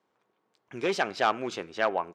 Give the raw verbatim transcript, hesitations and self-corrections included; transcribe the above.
你可以想一下，目前你现在玩